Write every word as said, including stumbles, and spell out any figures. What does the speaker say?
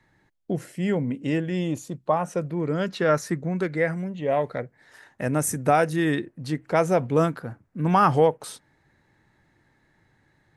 O filme, ele se passa durante a Segunda Guerra Mundial, cara. É na cidade de Casablanca, no Marrocos.